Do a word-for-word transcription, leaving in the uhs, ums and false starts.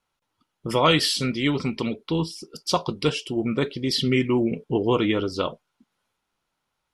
Dɣa yessen-d yiwet n tmeṭṭut d taqeddact n umdakel-is Milu Uɣur Yerza.